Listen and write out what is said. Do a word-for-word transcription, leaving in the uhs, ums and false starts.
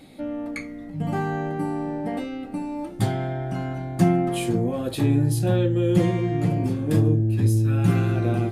주어진 삶을 묵묵히 살아가